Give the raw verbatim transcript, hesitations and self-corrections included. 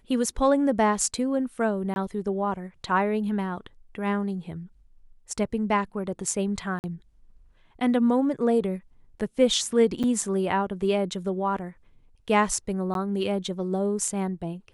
He was pulling the bass to and fro now through the water, tiring him out, drowning him, stepping backward at the same time. And a moment later, the fish slid easily out of the edge of the water, gasping along the edge of a low sandbank.